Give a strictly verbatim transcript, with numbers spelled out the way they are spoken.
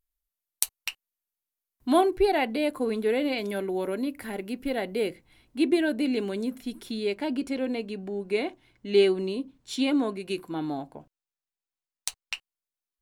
Mon piero adek owinjore e nyoluoro ni kargi piero adek gibiro dhi limo nyithi kiye ka giteronegi buge, lewni, chiemo gi gik mamoko.